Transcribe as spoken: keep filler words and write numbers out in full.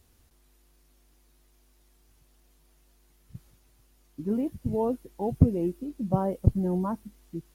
The lift was operated by a pneumatic system.